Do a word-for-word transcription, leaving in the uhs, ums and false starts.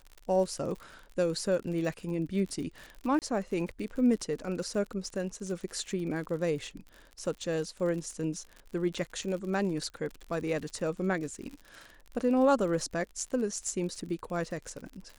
also, though certainly lacking in beauty, might, I think, be permitted under circumstances of extreme aggravation, such as, for instance, the rejection of a manuscript by the editor of a magazine, but in all other respects the list seems to be quite excellent.